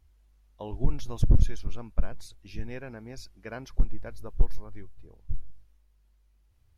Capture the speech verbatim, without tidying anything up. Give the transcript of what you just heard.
Alguns dels processos emprats generen a més grans quantitats de pols radioactiu.